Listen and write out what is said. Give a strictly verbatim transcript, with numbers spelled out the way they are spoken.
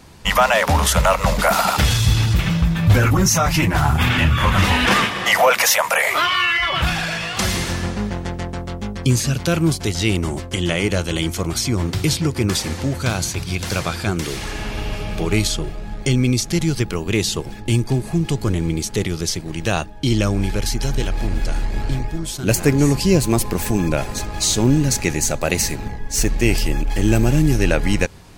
y van a evolucionar nunca. Vergüenza ajena. Igual que siempre. Insertarnos de lleno en la era de la información es lo que nos empuja a seguir trabajando. Por eso, el Ministerio de Progreso, en conjunto con el Ministerio de Seguridad y la Universidad de La Punta, impulsan... Las tecnologías más profundas son las que desaparecen, se tejen en la maraña de la vida